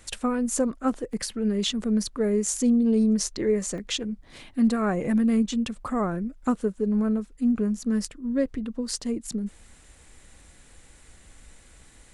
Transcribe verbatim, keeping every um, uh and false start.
to find some other explanation for Miss Grey's seemingly mysterious action, and I am an agent of crime other than one of England's most reputable statesmen.